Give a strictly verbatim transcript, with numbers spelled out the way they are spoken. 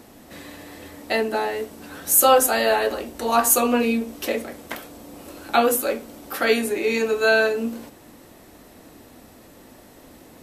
And I was so excited. I like blocked so many cakes. Like I was like crazy, and then